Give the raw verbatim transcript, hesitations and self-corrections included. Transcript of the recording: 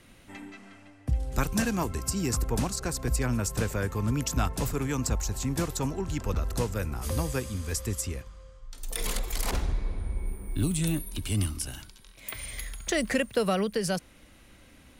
Partnerem audycji jest Pomorska Specjalna Strefa Ekonomiczna, oferująca przedsiębiorcom ulgi podatkowe na nowe inwestycje. Ludzie i pieniądze. Czy kryptowaluty za